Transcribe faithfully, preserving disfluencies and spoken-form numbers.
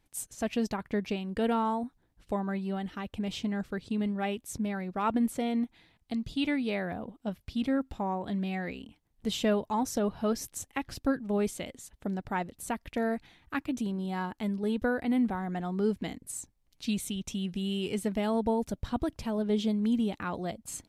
such as Doctor Jane Goodall, former U N High Commissioner for Human Rights Mary Robinson, and Peter Yarrow of Peter, Paul, and Mary. The show also hosts expert voices from the private sector, academia, and labor and environmental movements. G C T V is available to public television media outlets